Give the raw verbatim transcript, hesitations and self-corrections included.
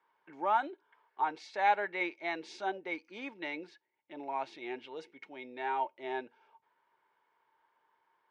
run on Saturday and Sunday evenings in Los Angeles between now and